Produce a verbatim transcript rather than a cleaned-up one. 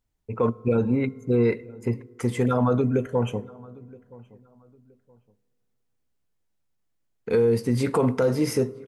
Et comme tu as dit, c'est c'est- c'est une arme à double tranchant. Euh, je t'ai dit, comme tu as dit, c'est